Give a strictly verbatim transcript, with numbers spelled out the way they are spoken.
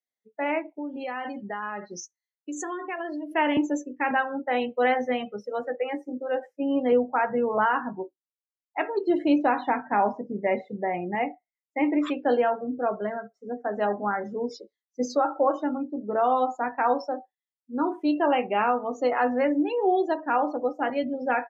peculiaridades, que são aquelas diferenças que cada um tem. Por exemplo, se você tem a cintura fina e o quadril largo, é muito difícil achar calça que veste bem, né? Sempre fica ali algum problema, precisa fazer algum ajuste. Se sua coxa é muito grossa, a calça não fica legal, você às vezes nem usa calça, gostaria de usar